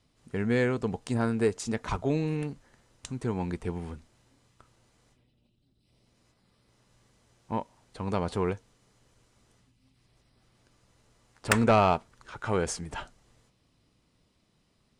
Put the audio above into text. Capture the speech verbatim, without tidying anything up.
열매로도 먹긴 하는데 진짜 가공 형태로 먹는 게 대부분. 어? 정답 맞춰볼래? 정답 카카오였습니다.